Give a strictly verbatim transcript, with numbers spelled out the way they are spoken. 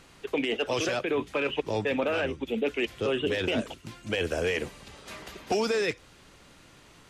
de convivencia futura, o sea, pero, pero o, demora claro, la discusión del proyecto. Verdad, verdadero. Pude de